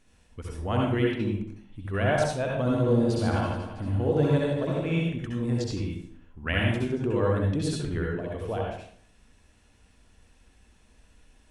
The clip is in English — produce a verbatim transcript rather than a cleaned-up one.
With one great leap, he grasped that bundle in his mouth, and holding it lightly between his teeth, ran through the door and disappeared like a flash.